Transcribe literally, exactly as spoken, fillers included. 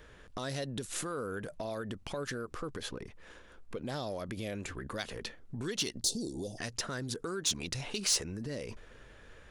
I had deferred our departure purposely, but now I began to regret it. Bridget, too, at times urged me to hasten the day.